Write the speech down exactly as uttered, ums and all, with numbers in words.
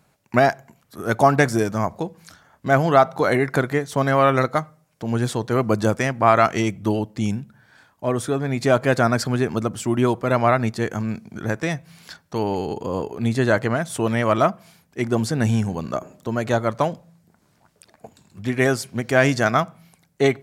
मैं कॉन्टेक्स्ट दे देता हूँ आपको। मैं हूँ रात को एडिट करके सोने वाला लड़का, तो मुझे सोते हुए बज जाते हैं बारह, एक, दो, तीन, और उसके बाद में नीचे आके अचानक से मुझे, मतलब स्टूडियो ऊपर है हमारा, नीचे हम रहते हैं, तो नीचे जाके मैं सोने वाला एकदम से नहीं हूँ बंदा। तो मैं क्या करता हूँ, डिटेल्स में क्या ही जाना, एक